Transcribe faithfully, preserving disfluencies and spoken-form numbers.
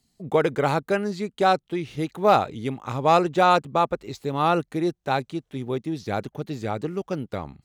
گۄڈٕ گراہکن زِ کیٛاہ تُہۍ ہیٚکوا یِم حوالہٕ جات باپتھ استعمال کٔرِتھ تاکہِ تُہۍ وٲتِو زِیٛادٕ کھۄتہٕ زِیٛادٕ لوٗکَن تام۔